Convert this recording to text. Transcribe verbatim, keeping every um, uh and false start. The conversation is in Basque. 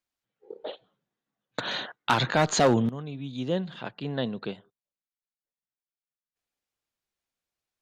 Arkatz hau non ibili den jakin nahi nuke.